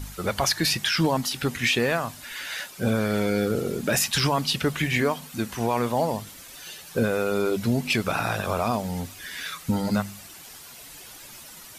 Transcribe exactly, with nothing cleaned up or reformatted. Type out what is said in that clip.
bah parce que c'est toujours un petit peu plus cher, euh, bah c'est toujours un petit peu plus dur de pouvoir le vendre. Euh, donc bah voilà, on, on a